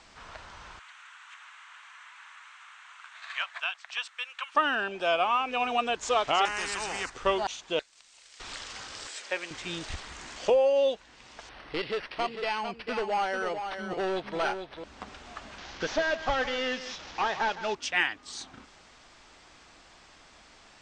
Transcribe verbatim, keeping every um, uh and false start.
Yep, that's just been confirmed that I'm the only one that sucks. All right, as we approach the seventeenth hole, it has come it down has come to down the wire to the of two holes left. The sad part is, I have no chance.